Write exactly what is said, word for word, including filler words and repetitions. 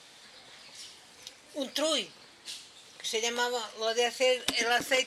un trull que se llamaba, lo de hacer el aceite.